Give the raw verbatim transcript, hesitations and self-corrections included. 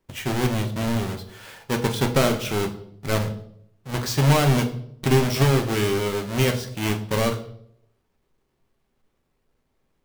Ничего не изменилось. Это все так же прям максимально кринжовые, мерзкие